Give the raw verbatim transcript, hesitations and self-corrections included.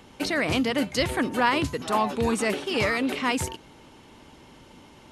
And at a different raid, the dog boys are here in case